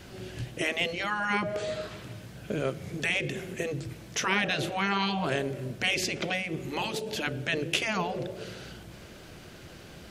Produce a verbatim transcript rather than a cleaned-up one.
And in Europe, uh, they'd tried as well, and basically most have been killed.